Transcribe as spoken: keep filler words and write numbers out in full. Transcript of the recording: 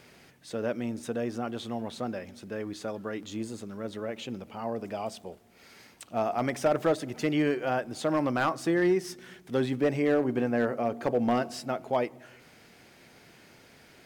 So that means today's not just a normal Sunday. Today we celebrate Jesus and the resurrection and the power of the gospel. Uh, I'm excited for us to continue uh, the Sermon on the Mount series. For those who've been here, we've been in there a couple months, not quite